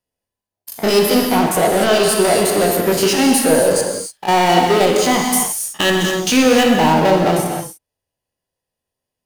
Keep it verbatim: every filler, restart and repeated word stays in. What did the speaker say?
I mean, think about it. When I used to work, I used to work for British Home Stores, uh, V H S, and do you remember when I was